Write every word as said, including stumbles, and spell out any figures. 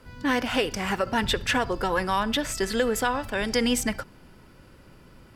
I'd hate to have a bunch of trouble going on just as Louis Arthur and Denise Nicole